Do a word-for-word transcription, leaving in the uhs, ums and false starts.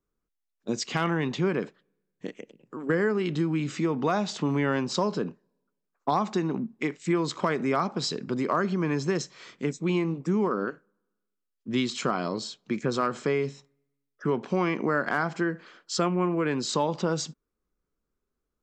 It's counterintuitive. Rarely do we feel blessed when we are insulted. Often it feels quite the opposite. But the argument is this: if we endure these trials because our faith to a point where after someone would insult us